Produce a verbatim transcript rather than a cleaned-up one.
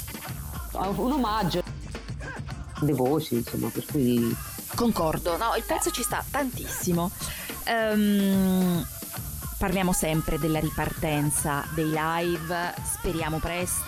un omaggio, le voci, insomma, per cui concordo. No, il pezzo ci sta tantissimo. Um, parliamo sempre della ripartenza dei live, speriamo presto.